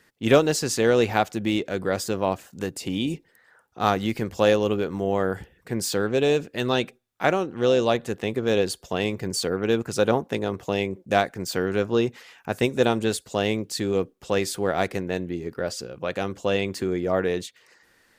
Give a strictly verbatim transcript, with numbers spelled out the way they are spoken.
You don't necessarily have to be aggressive off the tee. Uh, you can play a little bit more conservative. And like, I don't really like to think of it as playing conservative because I don't think I'm playing that conservatively. I think that I'm just playing to a place where I can then be aggressive. Like I'm playing to a yardage